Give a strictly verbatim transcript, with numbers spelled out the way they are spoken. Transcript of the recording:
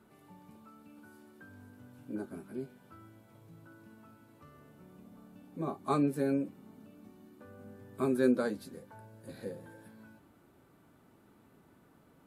なかなかね、まあ安全安全第一で、え